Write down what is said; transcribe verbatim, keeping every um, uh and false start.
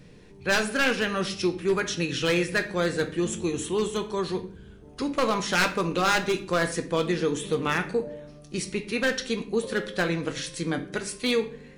razdraženošću pljuvačnih žlezda koje zapljuskuju sluzokožu, čupavom šapom gladi koja se podiže u stomaku, ispitivačkim ustreptalim vršcima prstiju,